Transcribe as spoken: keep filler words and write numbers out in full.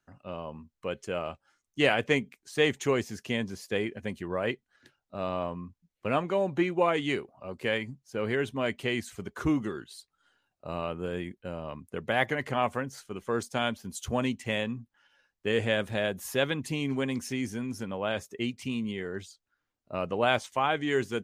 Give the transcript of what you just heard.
Um, but uh, yeah, I think safe choice is Kansas State. I think you're right. Um, but I'm going B Y U. Okay. So here's my case for the Cougars. Uh, they, um, they're back in a conference for the first time since twenty ten. They have had seventeen winning seasons in the last eighteen years. Uh, the last five years that